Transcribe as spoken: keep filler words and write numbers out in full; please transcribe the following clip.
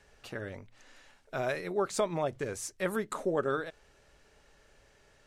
carrying. Uh, it works something like this. Every quarter,